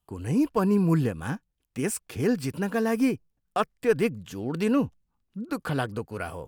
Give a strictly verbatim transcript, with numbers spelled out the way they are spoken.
कुनै पनि मूल्यमा त्यस खेल जित्नका लागि अत्यधिक जोड दिनु दुःखलाग्दो कुरा हो।